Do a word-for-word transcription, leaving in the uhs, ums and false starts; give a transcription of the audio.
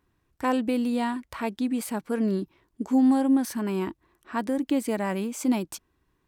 कालबेलिया थागिबिसाफोरनि घुमर मोसानाया हादोर गेजेरारि सिनायथि।